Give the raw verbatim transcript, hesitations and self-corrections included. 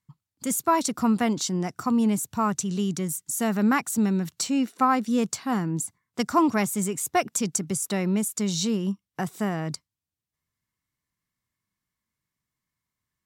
Despite a convention that Communist Party leaders serve a maximum of two five-year terms, the Congress is expected to bestow Mister Xi a third.